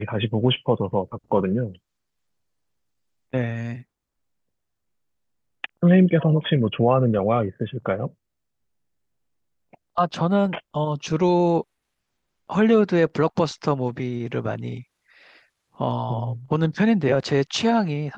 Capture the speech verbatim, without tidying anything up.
다시 보고 싶어져서 봤거든요. 네. 선생님께서는 혹시 뭐 좋아하는 영화 있으실까요? 아, 저는 어, 주로 헐리우드의 블록버스터 무비를 많이 어, 음, 보는 편인데요. 제 취향이